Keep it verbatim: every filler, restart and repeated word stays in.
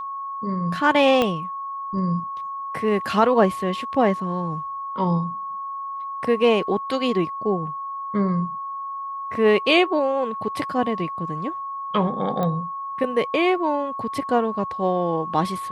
응, 칼에 응, 그 가루가 있어요, 슈퍼에서. 어, 그게 오뚜기도 있고, 응, 그 일본 고춧가루도 있거든요? 어, 어, 어. 근데 일본 고춧가루가 더 맛있어요.